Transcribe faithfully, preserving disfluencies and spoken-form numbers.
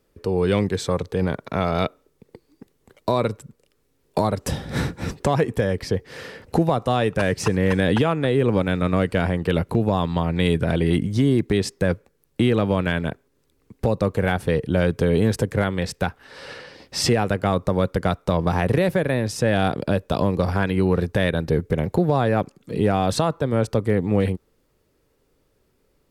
tuu jonkin sortin ää, art, art taiteeksi, kuvataiteeksi, niin Janne Ilvonen on oikea henkilö kuvaamaan niitä, eli j piste ilvonen photography löytyy Instagramista. Sieltä kautta voitte katsoa vähän referenssejä, että onko hän juuri teidän tyyppinen kuvaaja, ja saatte myös toki muihin